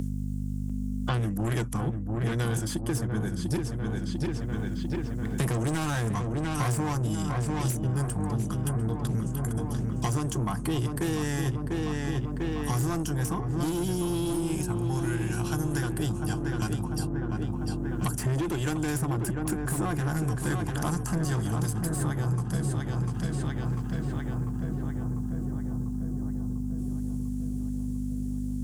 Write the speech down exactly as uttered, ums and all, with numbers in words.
아니 모르겠다고? 왜냐면서 쉽게 재배되는지? 쉽게 재배되는지? 쉽게 재배되는지? 그러니까 우리나라에 막 우리나라 과수원이 과수원이 있는 정도니까 정도통은 과수원 좀 막 꽤 꽤 꽤 꽤 과수원 중에서 이 작물을 하는 데가 꽤 있냐? 라는 거냐? 막 제주도 이런 데에서만 특, 특수하게 하는 것 빼고 따뜻한 지역 이런 데서 특수하게 하는 것 빼고 특수하게 하는 것 빼고 특수하게 하는 것 빼고